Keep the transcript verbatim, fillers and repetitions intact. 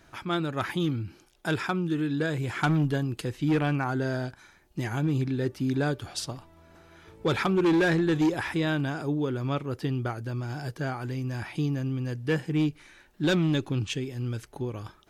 الرحمن الرحيم. الحمد لله حمدا كثيرا على نعمه التي لا تحصى، والحمد لله الذي أحيانا أول مرة بعدما أتى علينا حينا من الدهر لم نكن شيئا مذكورا،